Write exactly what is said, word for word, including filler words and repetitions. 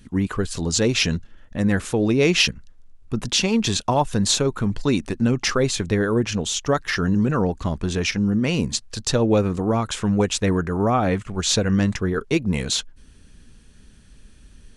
recrystallization, and their foliation, but the change is often so complete that no trace of their original structure and mineral composition remains to tell whether the rocks from which they were derived were sedimentary or igneous.